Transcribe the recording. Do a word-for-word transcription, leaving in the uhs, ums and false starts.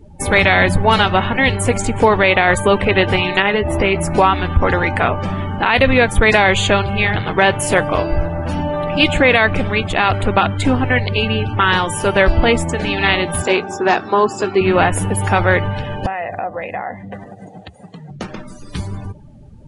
This radar is one of one hundred sixty-four radars located in the United States, Guam, and Puerto Rico. The I W X radar is shown here in the red circle. Each radar can reach out to about two hundred eighty miles, so they're placed in the United States so that most of the U S is covered by a radar.